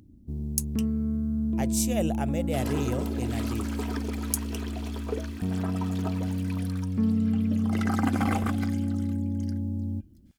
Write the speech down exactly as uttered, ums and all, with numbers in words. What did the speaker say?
Achiel amede ariyo en adek.